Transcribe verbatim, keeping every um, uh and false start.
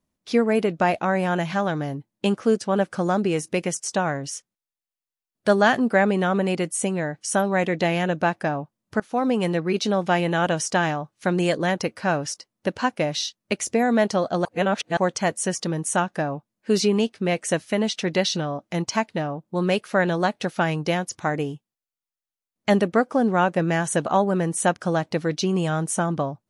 curated by Ariana Hellerman, includes one of Colombia's biggest stars. The Latin Grammy-nominated singer-songwriter Diana Bucco, performing in the regional vallenato style from the Atlantic coast, the Pukish, experimental electronic quartet system in Saco, whose unique mix of Finnish traditional and techno will make for an electrifying dance party. And the Brooklyn Raga massive all-women subcollective Regini Ensemble,